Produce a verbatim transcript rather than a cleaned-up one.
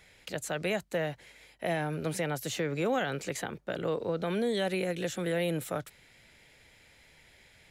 rättsarbete eh, de senaste tjugo åren till exempel. Och, och de nya regler som vi har infört